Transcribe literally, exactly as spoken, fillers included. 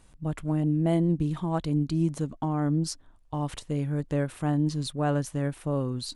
But when men be hot in deeds of arms, oft they hurt their friends as well as their foes.